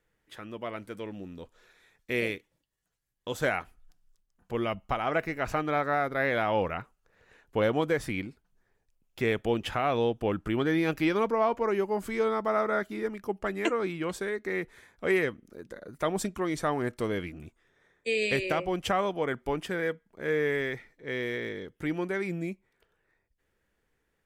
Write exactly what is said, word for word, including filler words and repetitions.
echando para adelante todo el mundo. Eh, o sea, por las palabras que Cassandra acaba de traer ahora, podemos decir que ponchado por Primo de Dinero, que yo no lo he probado, pero yo confío en la palabra aquí de mi compañero y yo sé que, oye, estamos sincronizados en esto de Disney. Eh... Está ponchado por el ponche de eh, eh, Primo de Disney